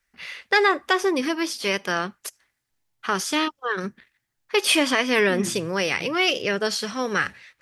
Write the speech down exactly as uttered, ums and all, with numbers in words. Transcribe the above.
但那但是你会不会觉得好像会缺少一些人嗯情味啊？因为有的时候嘛，